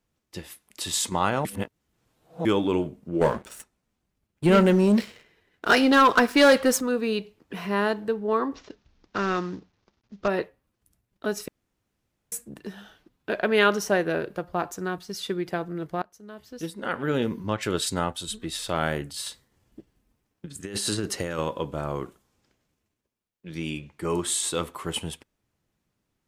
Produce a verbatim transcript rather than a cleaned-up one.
to to smile, feel a little warmth. You know what I mean? Uh, you know, I feel like this movie had the warmth, um, but let's. I mean, I'll decide the the plot synopsis. Should we tell them the plot synopsis? There's not really much of a synopsis besides this is a tale about the ghosts of Christmas